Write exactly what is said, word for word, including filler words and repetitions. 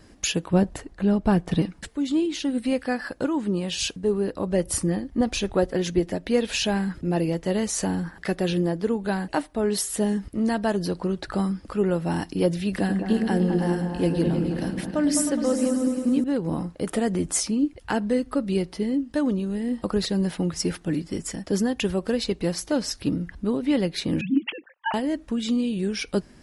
Przykład Kleopatry. W późniejszych wiekach również były obecne, na przykład Elżbieta pierwsza, Maria Teresa, Katarzyna druga, a w Polsce na bardzo krótko królowa Jadwiga i Anna Jagiellonka. W Polsce bowiem nie było tradycji, aby kobiety pełniły określone funkcje w polityce. To znaczy w okresie piastowskim było wiele księżniczek, ale później już od